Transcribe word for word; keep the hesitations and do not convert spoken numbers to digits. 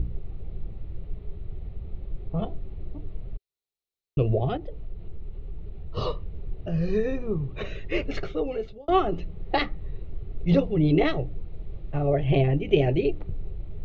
What? The wand? Oh, it's Clueless wand. Ha! You don't need now. Our handy dandy